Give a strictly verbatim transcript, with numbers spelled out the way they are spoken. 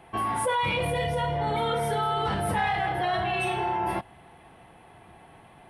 Sa isip, sa puso at sa damdamin.